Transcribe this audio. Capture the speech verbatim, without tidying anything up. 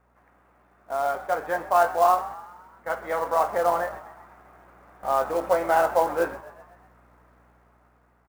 Uh, it's got a Gen five block, got the Edelbrock head on it, uh, dual plane manifold. This